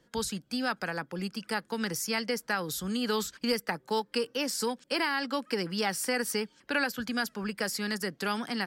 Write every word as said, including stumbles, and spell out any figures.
positiva para la política comercial de Estados Unidos y destacó que eso era algo que debía hacerse, pero las últimas publicaciones de Trump en las